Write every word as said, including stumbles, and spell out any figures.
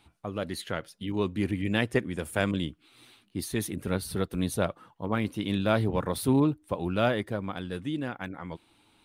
Allah describes, you will be reunited with a family. He says in Surah An-Nisa, وَمَنْ يُطِعِ اللَّهِ وَالرَّسُولِ فَأُولَٰئِكَ مَعَ الَّذِينَ أَنْعَمَ